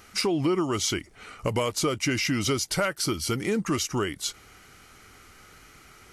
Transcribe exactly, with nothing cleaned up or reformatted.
financial literacy about such issues as taxes and interest rates.